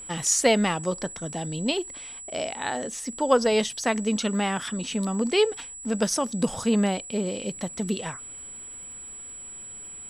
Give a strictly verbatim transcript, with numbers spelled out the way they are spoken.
מעשה מהוות הטרדה מינית. הסיפור הזה יש פסק דין של מאה וחמישים עמודים, ובסוף דוחים את התביעה.